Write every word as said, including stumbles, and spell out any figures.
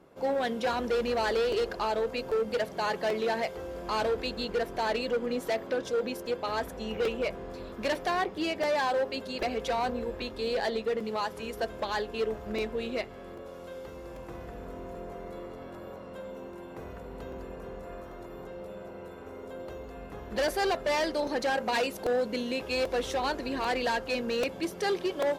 को अंजाम देने वाले एक आरोपी को गिरफ्तार कर लिया है। आरोपी की गिरफ्तारी रोहिणी सेक्टर चौबीस के पास की गई है। गिरफ्तार किए गए आरोपी की पहचान यूपी के अलीगढ़ निवासी सतपाल के रूप में हुई है। दरअसल अप्रैल दो हज़ार बाईस को दिल्ली के प्रशांत विहार इलाके में पिस्टल की नोक